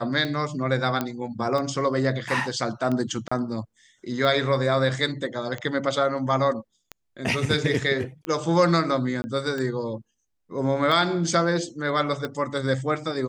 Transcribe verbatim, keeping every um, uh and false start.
menos, no le daba ningún balón, solo veía que gente saltando y chutando y yo ahí rodeado de gente cada vez que me pasaban un balón. Entonces dije, los fútbol no es lo mío. Entonces digo, como me van, ¿sabes? Me van los deportes de fuerza, digo,